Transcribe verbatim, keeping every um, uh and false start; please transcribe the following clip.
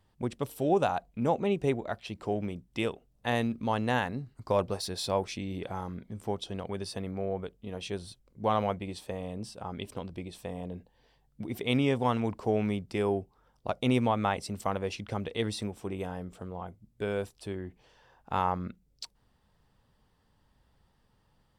which before that, not many people actually called me Dill. And my nan, God bless her soul, she um, unfortunately not with us anymore, but you know, she was one of my biggest fans, um, if not the biggest fan. And if anyone would call me Dill, like any of my mates in front of her, she'd come to every single footy game from like birth to, um,